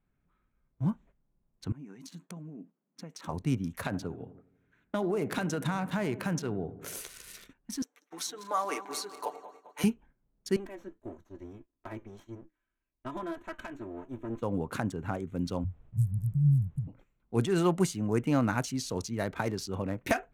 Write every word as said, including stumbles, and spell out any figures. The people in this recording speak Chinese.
哦，怎么有一只动物在草地里看着我？那我也看着它，它也看着我。这不是猫，也不是狗，嘿，这应该是果子狸、白鼻心。然后呢，它看着我一分钟，我看着它一分钟。我就是说不行，我一定要拿起手机来拍的时候呢，啪。